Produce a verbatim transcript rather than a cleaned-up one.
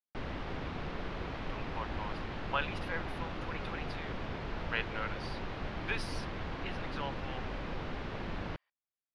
Film podcast. My least favorite film twenty twenty-two, Red Notice. This is an example